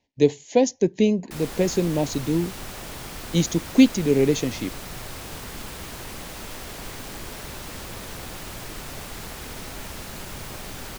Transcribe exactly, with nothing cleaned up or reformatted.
the first thing the person must do is to quit the relationship.